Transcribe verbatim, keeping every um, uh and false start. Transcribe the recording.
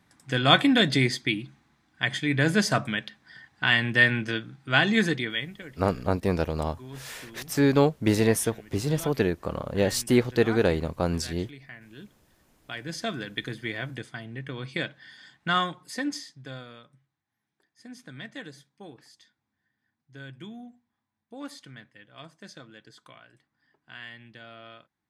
The login.jsp actually does the submit, and then the values that you've entered な, なんて言うんだろうな、普通のビジネスビジネスホテルかな、いやシティホテルぐらいの感じ。By the servlet because we have defined it over here. Now, since the since the method is post, the do post method of the servlet is called, and uh,